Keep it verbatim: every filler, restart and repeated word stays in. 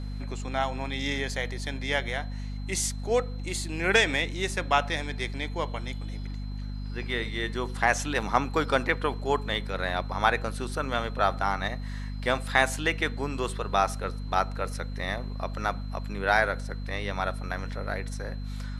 को सुना, उन्होंने ये ये साइटेशन दिया गया। इस कोर्ट इस निर्णय में ये सब बातें हमें देखने को और पढ़ने को नहीं मिली। देखिए, ये जो फैसले, हम कोई कंटेम्प्ट ऑफ कोर्ट नहीं कर रहे हैं। अब हमारे कॉन्स्टिट्यूशन में हमें प्रावधान है कि हम फैसले के गुण दोष पर बात कर बात कर सकते हैं, अपना अपनी राय रख सकते हैं, ये हमारा फंडामेंटल राइट्स है।